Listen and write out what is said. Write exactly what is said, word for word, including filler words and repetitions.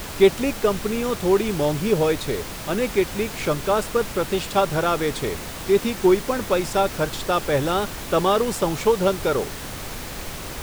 કેટલીક કંપનીઓ થોડી મોંઘી હોય છે અને કેટલીક શંકાસ્પદ પ્રતિષ્ઠા ધરાવે છે, તેથી કોઈ પણ પૈસા ખર્ચતા પહેલાં તમારું સંશોધન કરો.